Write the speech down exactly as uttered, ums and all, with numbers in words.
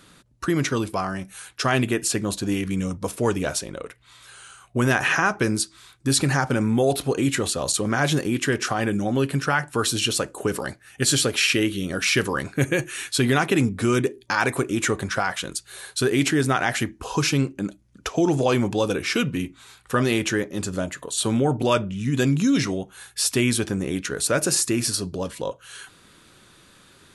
prematurely firing, trying to get signals to the A V node before the S A node. When that happens, this can happen in multiple atrial cells. So imagine the atria trying to normally contract versus just like quivering. It's just like shaking or shivering. So you're not getting good, adequate atrial contractions. So the atria is not actually pushing an total volume of blood that it should be from the atria into the ventricles. So more blood than usual stays within the atria. So that's a stasis of blood flow.